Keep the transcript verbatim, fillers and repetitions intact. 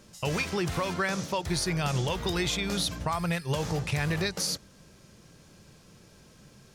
A weekly program focusing on local issues, prominent local candidates,